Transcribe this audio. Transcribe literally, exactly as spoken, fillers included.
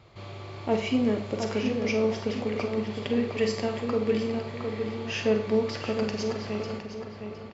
афина подскажи пожалуйста сколько будет стоить приставка блин sberbox как это сказать